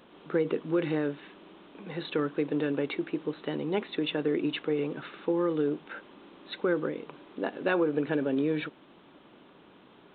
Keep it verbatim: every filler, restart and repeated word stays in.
braid that would have historically been done by two people standing next to each other, each braiding a four-loop square braid. That, that would have been kind of unusual.